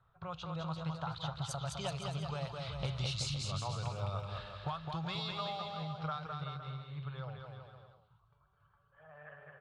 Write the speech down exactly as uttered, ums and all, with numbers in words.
Approccio dobbiamo aspettarci a questa partita che comunque è decisiva, no? Per uh, quantomeno entrare nei, nei playoff.